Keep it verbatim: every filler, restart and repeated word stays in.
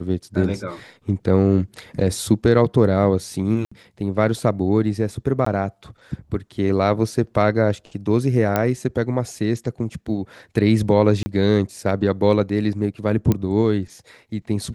sorvetes Ah, deles. legal. Então, é super autoral, assim, tem vários sabores e é super barato, porque lá você paga, acho que doze reais, você pega uma cesta com, tipo, três bolas gigantes, sabe? A bola deles meio que vale por dois, e tem